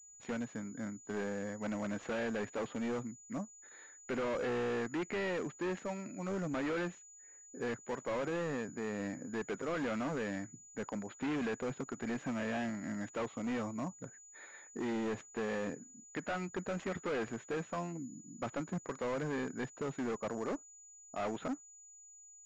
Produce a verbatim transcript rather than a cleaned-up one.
en, entre bueno, Venezuela y Estados Unidos, ¿no? Pero eh, vi que ustedes son uno de los mayores exportadores de, de, de petróleo, ¿no? De, de combustible, todo esto que utilizan allá en, en Estados Unidos, ¿no? Y este, ¿qué tan, qué tan cierto es? ¿Ustedes son bastantes exportadores de, de estos hidrocarburos a U S A?